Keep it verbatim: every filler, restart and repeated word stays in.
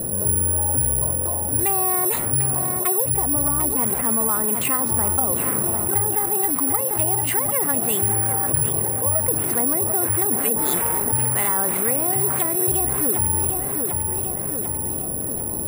Man, I wish that Mirage hadn't come along and trashed my boat. But I was having a great day of treasure hunting. We're a good swimmer, so it's no biggie. But I was really starting to get pooped.